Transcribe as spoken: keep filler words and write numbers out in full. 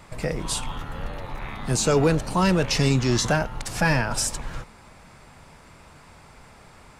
decades. And so when climate changes that fast,